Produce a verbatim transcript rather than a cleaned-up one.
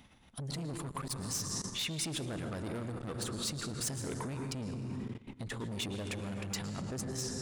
On the day before Christmas, she received a letter by the early post which seemed to upset her a great deal, and told me she would have to run out of town on business.